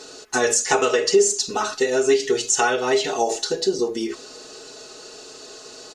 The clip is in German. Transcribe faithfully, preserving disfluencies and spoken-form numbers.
Als Kabarettist machte er sich durch zahlreiche Auftritte sowie